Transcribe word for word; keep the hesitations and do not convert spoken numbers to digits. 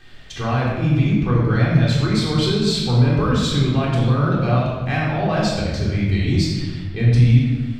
Strive E V program has resources for members who would like to learn about all aspects of E Vs. M T